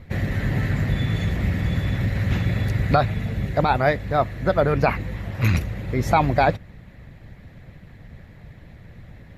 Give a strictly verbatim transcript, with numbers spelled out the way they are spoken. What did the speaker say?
Đây các bạn thấy thấy không? Rất là đơn giản. Thì xong một cái